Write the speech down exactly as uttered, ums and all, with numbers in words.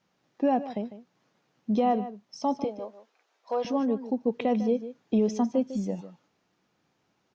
Peu après, Gab Centeno rejoint le groupe aux claviers et au synthétiseur.